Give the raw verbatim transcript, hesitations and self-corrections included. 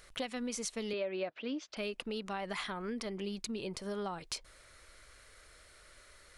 Clever Missus Valeria, please take me by the hand and lead me into the light.